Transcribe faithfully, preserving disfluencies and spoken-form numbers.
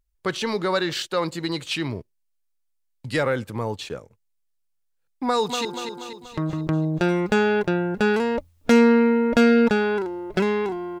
Почему говоришь, что он тебе ни к чему?» Геральт молчал. «Молчи!»